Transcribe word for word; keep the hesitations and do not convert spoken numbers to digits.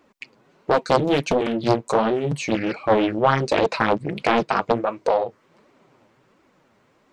我緊要仲要趕住去灣仔太原街打乒乓波